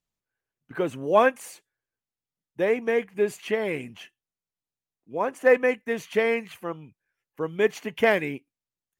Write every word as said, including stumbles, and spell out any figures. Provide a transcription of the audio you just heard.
Because once they make this change, once they make this change from, from Mitch to Kenny,